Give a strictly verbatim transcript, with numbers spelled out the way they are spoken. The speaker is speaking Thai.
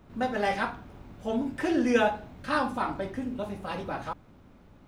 ไม่เป็นไรครับผมขึ้นเรือข้ามฝั่งไปขึ้นรถไฟฟ้าดีกว่าครับ